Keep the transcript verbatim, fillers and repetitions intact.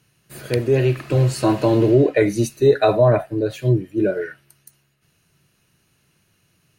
Fredericton-Saint-Andrew existait avant la fondation du village.